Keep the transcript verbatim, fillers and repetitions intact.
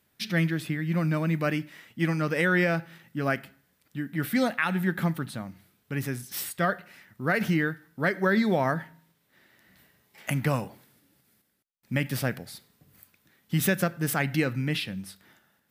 strangers here. You don't know anybody. You don't know the area. You're like, you're, you're feeling out of your comfort zone. But he says, start right here, right where you are, and go. Make disciples. He sets up this idea of missions.